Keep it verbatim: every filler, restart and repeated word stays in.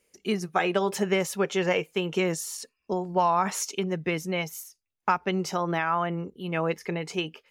is vital to this, which is, I think, is lost in the business up until now. And, you know, it's going to take